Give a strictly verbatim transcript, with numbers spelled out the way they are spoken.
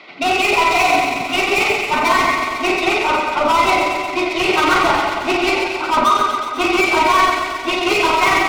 This is a pen. This is a pen. This is a, a bottle. This is a mother. This is a book. This is a dog. This is a pen.